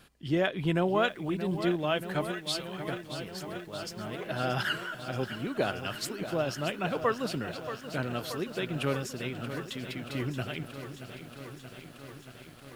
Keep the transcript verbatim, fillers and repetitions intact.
Yeah, you know what? Yeah, we didn't what? do live you know coverage, so I got plenty of sleep last night. Uh, I hope you got enough sleep last night, and I hope our listeners got enough sleep. They can join us at eight hundred, two two two, nine four two.